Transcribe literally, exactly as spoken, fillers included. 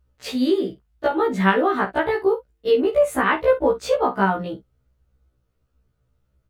ଛି, ତମ ଝାଳୁଆ ହାତଟାକୁ ଏମିତି ସାର୍ଟରେ ପୋଛି ପକାଅନି।